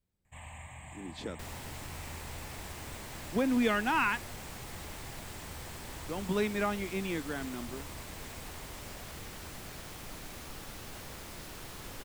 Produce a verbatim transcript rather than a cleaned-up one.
in each other. When we are not, don't blame it on your Enneagram number.